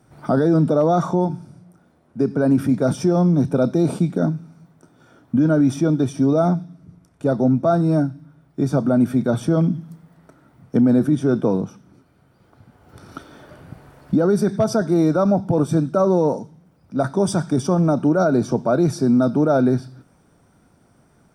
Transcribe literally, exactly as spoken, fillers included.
Acá hay un trabajo de planificación estratégica, de una visión de ciudad que acompaña esa planificación en beneficio de todos. Y a veces pasa que damos por sentado las cosas que son naturales o parecen naturales,